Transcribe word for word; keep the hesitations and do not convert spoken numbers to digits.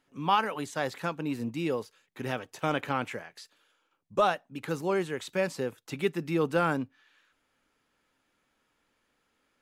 moderately sized companies and deals could have a ton of contracts. But because lawyers are expensive, to get the deal done,